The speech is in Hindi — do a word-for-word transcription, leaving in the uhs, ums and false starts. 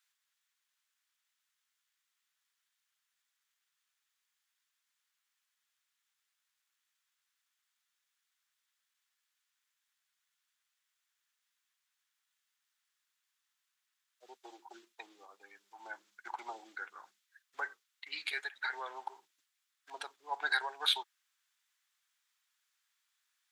बिल्कुल सही बात है, तो मैं बिल्कुल मैं वही कर रहा हूँ। बट ठीक है, तेरे घर वालों को मतलब तू अपने घर वालों को सोच